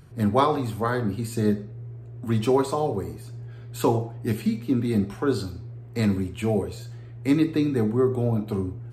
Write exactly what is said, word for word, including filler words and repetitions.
And while he's writing, he said, rejoice always. So if he can be in prison and rejoice, anything that we're going through,